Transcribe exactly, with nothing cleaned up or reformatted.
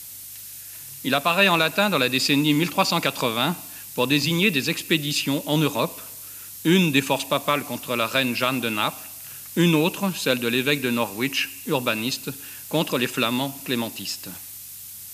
Il apparaît en latin dans la décennie mille trois cent quatre-vingts pour désigner des expéditions en Europe, une des forces papales contre la reine Jeanne de Naples, une autre, celle de l'évêque de Norwich, urbaniste, contre les flamands clémentistes.